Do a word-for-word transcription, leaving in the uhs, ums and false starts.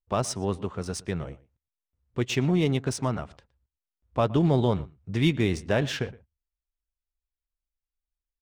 пас воздуха за спиной. «Почему я не космонавт?» – подумал он, двигаясь дальше.